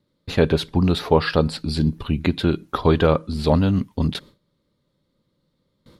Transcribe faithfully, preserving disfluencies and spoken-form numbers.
Sprecher des Bundesvorstands sind Brigitte Keuder-Sonnen und